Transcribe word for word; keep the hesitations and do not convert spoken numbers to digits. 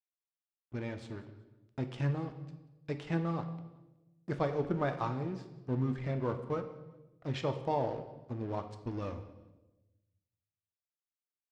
but answered, I cannot, I cannot. If I open my eyes or move hand or foot, I shall fall on the rocks below.